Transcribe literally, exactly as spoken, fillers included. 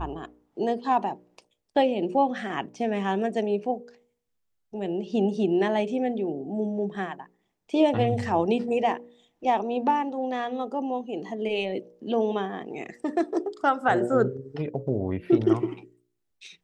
ฝันอะนึกภาพแบบเคยเห็นพวกหาดใช่ไหมคะมันจะมีพวกเหมือนหินหินอะไรที่มันอยู่มุมมุมหาดอะที่มันเป็นเขานิดนิดอะอยากมีบ้านตรงนั้นแล้วก็มองเห็นทะเลลงมาอย่างเงี้ย ความฝัโอ้นสุด ยโอ้โหฟินเนาะ